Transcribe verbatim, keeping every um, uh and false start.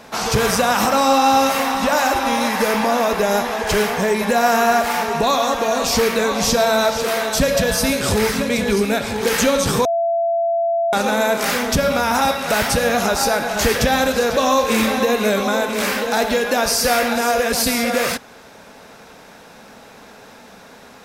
که زهرا گردید مادر، که حیدر بابا شد امشب. چه کسی خوب میدونه به جز خود که محبت حسن چه کرده با این دل من. اگه دستم نرسیده